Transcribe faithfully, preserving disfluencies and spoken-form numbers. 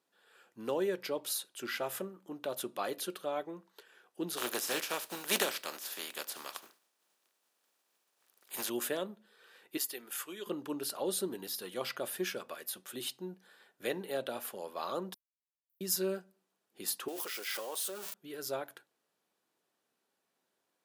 neue Jobs zu schaffen und dazu beizutragen, unsere Gesellschaften widerstandsfähiger zu machen. Insofern ist dem früheren Bundesaußenminister Joschka Fischer beizupflichten, wenn er davor warnt, diese historische Chance, wie er sagt,